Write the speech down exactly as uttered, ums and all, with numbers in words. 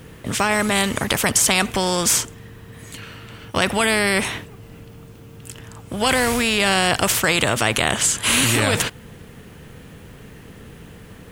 environment or different samples? Like, what are what are we uh, afraid of, I guess? Yeah. With